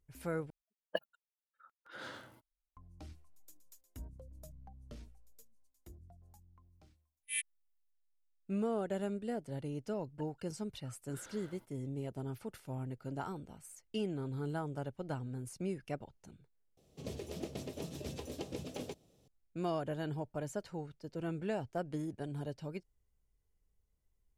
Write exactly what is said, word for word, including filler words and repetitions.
For Mördaren bläddrade i dagboken som prästen skrivit i medan han fortfarande kunde andas, innan han landade på dammens mjuka botten. Mördaren hoppades att hotet och den blöta bibeln hade tagit